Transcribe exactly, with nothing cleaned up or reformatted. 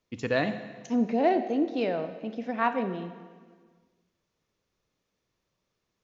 You today? I'm good, thank you. Thank you for having me.